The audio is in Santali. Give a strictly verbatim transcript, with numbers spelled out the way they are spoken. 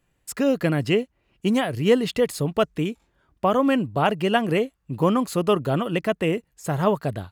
ᱨᱟᱹᱥᱠᱟᱹ ᱟᱠᱟᱱᱟ ᱡᱮ, ᱤᱧᱟᱹᱜ ᱨᱤᱭᱮᱞ ᱮᱥᱴᱮᱴ ᱥᱚᱢᱯᱚᱛᱛᱤ ᱯᱟᱨᱚᱢᱮᱱ ᱵᱟᱨ ᱜᱮᱞᱟᱝ ᱨᱮ ᱜᱚᱱᱚᱝ ᱥᱚᱫᱚᱨ ᱜᱟᱱᱚᱜ ᱞᱮᱠᱟᱛᱮ ᱥᱟᱨᱦᱟᱣ ᱟᱠᱟᱫᱟ ᱾